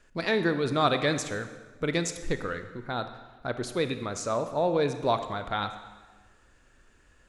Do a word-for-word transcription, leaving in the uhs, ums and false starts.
My anger was not against her, but against Pickering, who had, I persuaded myself, always blocked my path.